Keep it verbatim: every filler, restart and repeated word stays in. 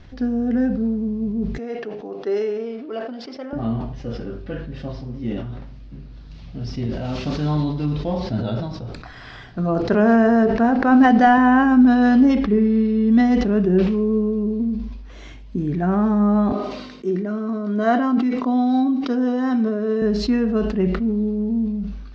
De la bouquette au côté. Vous la connaissez celle-là? Ah, ça, ça doit pas être mes chansons d'hier. C'est la chanter dans deux ou trois, c'est intéressant ça. Votre papa, madame, n'est plus maître de vous. Il en, il en a rendu compte à monsieur votre époux.